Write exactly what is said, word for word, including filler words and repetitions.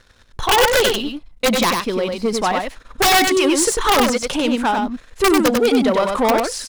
"Polly!" ejaculated his wife. "Where do you suppose it came from? Through the window, of course."